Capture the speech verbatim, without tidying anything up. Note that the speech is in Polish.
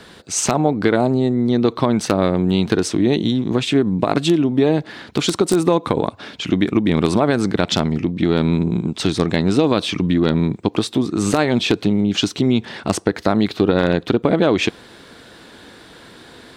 Samo granie nie do końca mnie interesuje i właściwie bardziej lubię to wszystko, co jest dookoła. Czyli lubię, lubiłem rozmawiać z graczami, lubiłem coś zorganizować, lubiłem po prostu zająć się tymi wszystkimi aspektami, które, które pojawiały się.